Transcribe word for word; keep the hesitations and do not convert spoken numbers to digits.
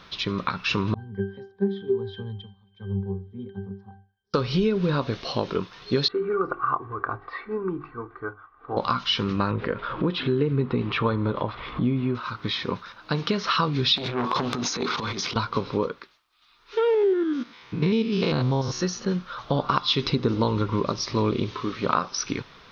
mainstream action manga, especially when shonen jump have Dragon Ball Z at the time. So here we have a problem. Yoshihiro's artwork are too mediocre for action manga, which limit the enjoyment of Yu Yu Hakusho. And guess how Yoshihiro compensates for his lack of work? Hmm, maybe a more consistent, or actually take the longer route and slowly improve your art skill.